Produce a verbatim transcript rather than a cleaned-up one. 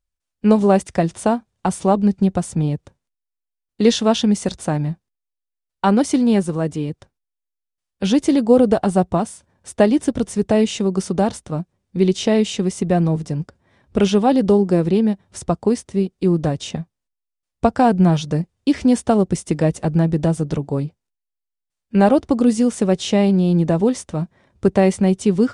Но власть кольца ослабнуть не посмеет. Лишь вашими сердцами оно сильнее завладеет. Жители города Азапас, столицы процветающего государства, величающего себя Новдинг, проживали долгое время в спокойствии и удаче. Пока однажды их не стала постигать одна беда за другой. Народ погрузился в отчаяние и недовольство, пытаясь найти выход